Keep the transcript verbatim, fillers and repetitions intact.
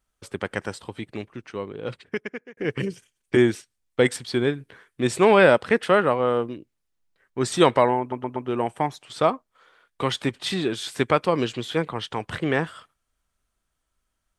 C'était pas catastrophique non plus, tu vois, mais euh, c'était c'est pas exceptionnel. Mais sinon, ouais, après, tu vois, genre, euh, aussi en parlant de, de- de l'enfance, tout ça, quand j'étais petit, je je sais pas toi, mais je me souviens quand j'étais en primaire,